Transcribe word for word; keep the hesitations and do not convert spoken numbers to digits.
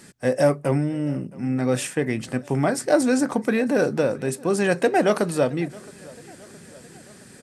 É, é, é um, um negócio diferente, né? Por mais que às vezes a companhia da, da, da esposa seja até melhor que a dos amigos.